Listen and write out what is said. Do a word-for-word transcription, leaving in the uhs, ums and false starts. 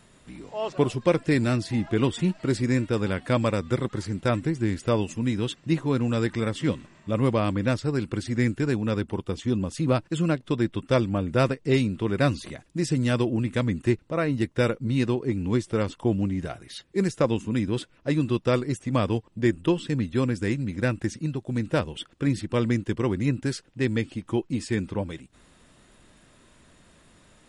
Por su parte, Nancy Pelosi, presidenta de la Cámara de Representantes de Estados Unidos, dijo en una declaración: la nueva amenaza del presidente de una deportación masiva es un acto de total maldad e intolerancia, diseñado únicamente para inyectar miedo en nuestras comunidades. En Estados Unidos hay un total estimado de doce millones de inmigrantes indocumentados, principalmente provenientes de México y Centroamérica.